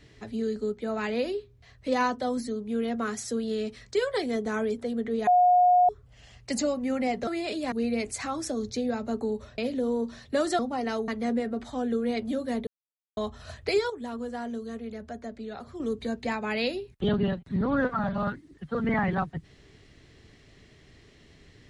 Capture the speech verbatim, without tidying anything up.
အပြူကိုပြောပါတယ်ဖျားသုံးစုမြို့ထဲမှာဆိုရင်တရုတ်နိုင်ငံသားတွေသိမတွေ့ရတချို့မျိုးနဲ့သုံးရင်းအရာဝေးတဲ့ချောင်းစုံကျေးရွာဘက်ကိုအဲလိုလုံးစုံပိုင်လောက်နာမည်မဖော်လို့တဲ့မြို့ကန်တို့တရုတ်လောင်ကစားလုပ်ငန်းတွေနဲ့ပတ်သက်ပြီးတော့အခုလိုပြောပြပါတယ်တရုတ်ကမြို့ရမှာတော့အစိုးရရလောက်